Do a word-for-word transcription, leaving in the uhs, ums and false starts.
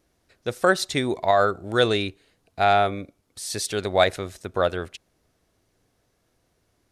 The first two are really um, sister, the wife of the brother of